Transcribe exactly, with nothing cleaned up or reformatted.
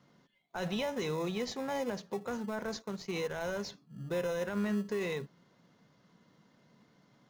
A día de hoy es una de las pocas barras consideradas verdaderamente